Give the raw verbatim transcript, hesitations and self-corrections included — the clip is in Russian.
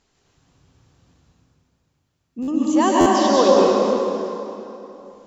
ниндзяго джой